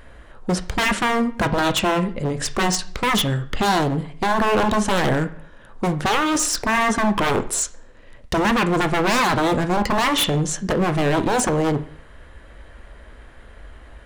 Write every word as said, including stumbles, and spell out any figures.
With playful, good-natured, and expressed pleasure, pain, anger, and desire, with various squeals and grunts, delivered with a variety of intonations that were very easily